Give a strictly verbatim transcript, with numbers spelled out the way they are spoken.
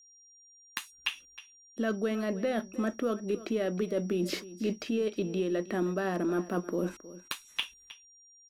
Lagweng adek ma twakgi tye abic abic gitye idye latambara ma papul.